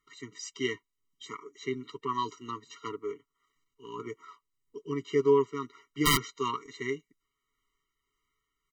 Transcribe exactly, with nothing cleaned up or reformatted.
Kaçın fiskiye. Şeyin toprağın altından çıkar böyle. Abi on ikiye doğru falan bir açtı şey.